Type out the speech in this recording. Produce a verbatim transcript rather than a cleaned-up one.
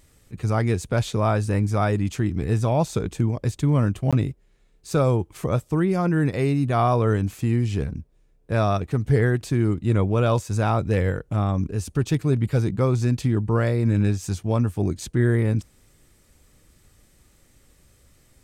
because I get specialized anxiety treatment, is also two, it's two hundred twenty. So for a three hundred eighty dollars infusion, uh, compared to, you know, what else is out there, um, it's particularly because it goes into your brain and it's this wonderful experience.